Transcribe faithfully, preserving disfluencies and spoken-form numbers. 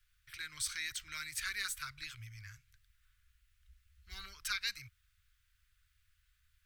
شکل نسخه طولانی تری از تبلیغ می‌بینند. ما معتقدیم